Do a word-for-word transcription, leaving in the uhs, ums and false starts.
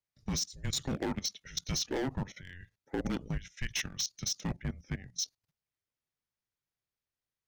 This musical artist, whose discography prominently features dystopian themes.